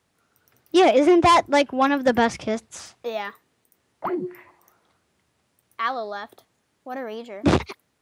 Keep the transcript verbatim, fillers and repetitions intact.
Yeah, isn't that like one of the best kits? Yeah. Aloe left. What a rager.